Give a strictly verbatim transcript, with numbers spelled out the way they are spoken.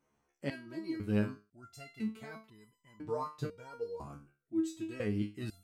and many of them were taken captive and brought to Babylon, which today is